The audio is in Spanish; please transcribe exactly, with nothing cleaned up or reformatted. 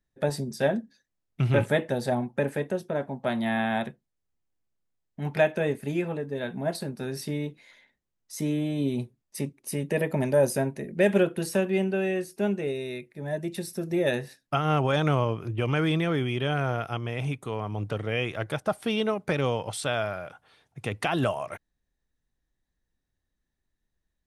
arepas sin sal, Ujú. perfectas, o sea, son perfectas para acompañar un plato de frijoles del almuerzo, entonces sí, sí, sí, sí te recomiendo bastante. Ve, pero tú estás viendo es donde, ¿qué me has dicho estos días? Ah, bueno, yo me vine a vivir a, a México, a Monterrey. Acá está fino, pero, o sea, que hay calor.